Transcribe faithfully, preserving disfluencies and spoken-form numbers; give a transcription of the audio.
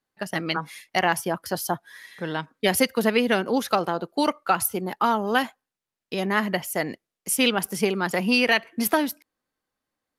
aikaisemmin no. eräs jaksossa. Kyllä. Ja sitten kun se vihdoin uskaltautui kurkkaa sinne alle ja nähdä sen silmästä silmään sen hiiren, niin se tajusi,